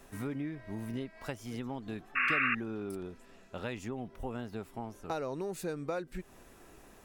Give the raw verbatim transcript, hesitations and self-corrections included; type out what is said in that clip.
Venu, vous venez précisément de quelle euh, région ou province de France? Alors nous on fait un bal